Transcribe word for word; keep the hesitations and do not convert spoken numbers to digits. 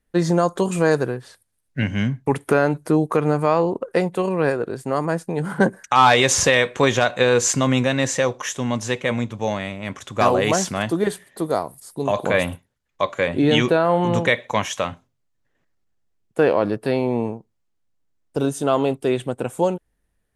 original de Torres Vedras. Uhum. Portanto, o carnaval é em Torres Vedras, não há mais nenhum. Ah, esse é, pois já, eh, se não me engano, esse é o que costumam dizer que é muito bom em, em É Portugal, o é mais isso, não é? português de Portugal, segundo Ok, consta. ok. E E o, do que então, é que consta? tem, olha, tem tradicionalmente tem as matrafonas,